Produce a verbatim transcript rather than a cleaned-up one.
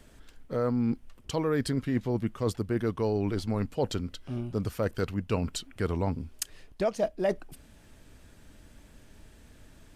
Um, tolerating people because the bigger goal is more important mm. than the fact that we don't get along. Doctor, like...